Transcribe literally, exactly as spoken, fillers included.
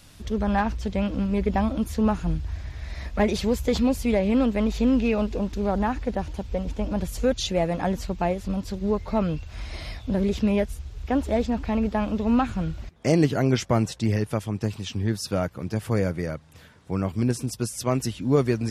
drüber nachzudenken, mir Gedanken zu machen. Weil ich wusste, ich muss wieder hin und wenn ich hingehe und, und drüber nachgedacht habe, denn ich denke mal, das wird schwer, wenn alles vorbei ist und man zur Ruhe kommt. Und da will ich mir jetzt ganz ehrlich noch keine Gedanken drum machen. Ähnlich angespannt die Helfer vom Technischen Hilfswerk und der Feuerwehr. Wohl noch mindestens bis zwanzig Uhr werden sie